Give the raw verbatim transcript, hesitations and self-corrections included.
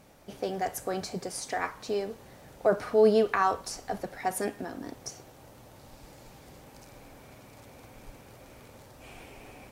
anything that's going to distract you or pull you out of the present moment.